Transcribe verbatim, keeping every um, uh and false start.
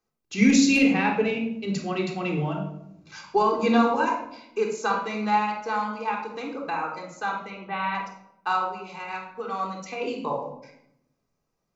Do you see it happening in twenty twenty-one? Well, you know what? It's something that um, we have to think about, and something that uh, we have put on the table.